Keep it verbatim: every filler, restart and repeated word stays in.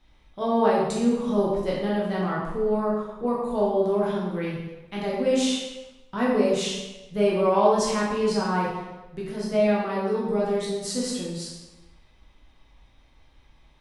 Oh, I do hope that none of them are poor, or cold, or hungry, and I wish, I wish, they were all as happy as I, because they are my little brothers and sisters.